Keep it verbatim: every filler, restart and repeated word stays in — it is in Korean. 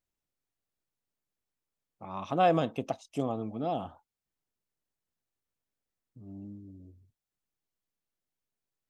아, 하나에만 이렇게 딱 집중하는구나. 음.